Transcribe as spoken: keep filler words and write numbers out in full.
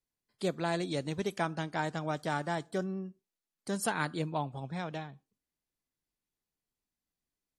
เก็บรายละเอียดในพฤติกรรมทางกายทางวาจาได้จนจนสะอาดเอี่ยมอ่องผ่องแผ้วได้